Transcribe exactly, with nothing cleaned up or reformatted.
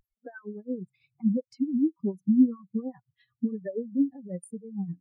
foul ways and hit two vehicles in your off ramp. One of those being a red sedan.